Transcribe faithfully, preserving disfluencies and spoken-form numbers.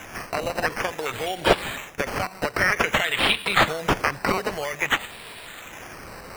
I live in a Cumberland home. The, the parents are trying to keep these homes and pay the mortgage.